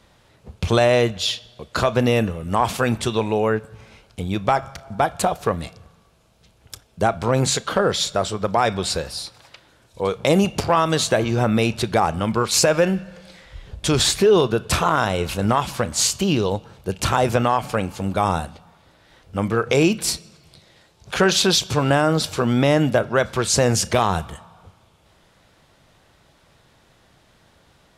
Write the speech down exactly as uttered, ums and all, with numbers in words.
pledge or covenant or an offering to the Lord, and you back, backed up from it, that brings a curse. That's what the Bible says. Or any promise that you have made to God. Number seven, to steal the tithe and offering. Steal the tithe and offering from God. Number eight, curses pronounced for men that represents God.